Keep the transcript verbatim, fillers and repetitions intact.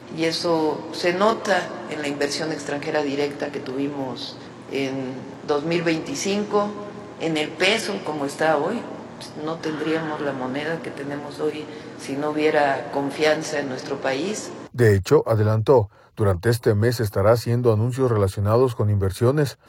Y eso se nota en la inversión extranjera directa que tuvimos en dos mil veinticinco, en el peso como está hoy. No tendríamos la moneda que tenemos hoy si no hubiera confianza en nuestro país. De hecho, adelantó, durante este mes estará haciendo anuncios relacionados con inversiones